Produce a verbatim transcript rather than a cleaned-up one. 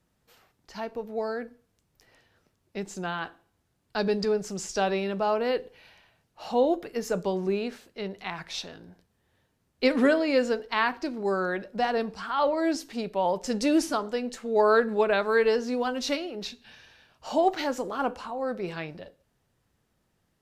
type of word. It's not. I've been doing some studying about it. Hope is a belief in action. It really is an active word that empowers people to do something toward whatever it is you want to change. Hope has a lot of power behind it.